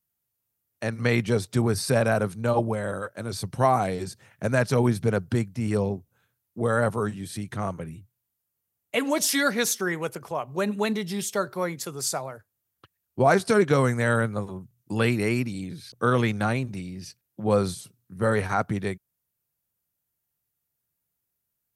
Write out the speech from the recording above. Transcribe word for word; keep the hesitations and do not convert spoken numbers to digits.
and may just do a set out of nowhere and a surprise. And that's always been a big deal wherever you see comedy. And what's your history with the club? When when did you start going to the Cellar? Well, I started going there in the late eighties, early nineties, was very happy to